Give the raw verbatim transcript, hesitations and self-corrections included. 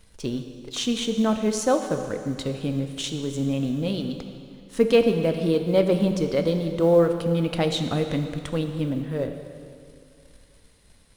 that she should not herself have written to him if she was in any need, forgetting that he had never hinted at any door of communication open between him and her.